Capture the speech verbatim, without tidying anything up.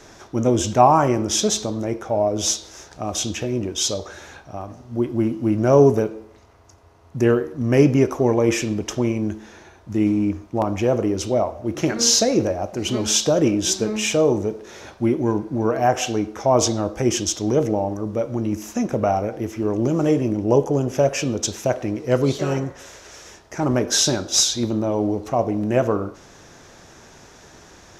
When those die in the system, they cause uh, some changes. So um, we, we, we know that there may be a correlation between the longevity as well. We can't mm-hmm. say that. There's no studies that mm-hmm. show that we, we're, we're actually causing our patients to live longer. But when you think about it, if you're eliminating a local infection that's affecting everything, sure. kind of makes sense, even though we'll probably never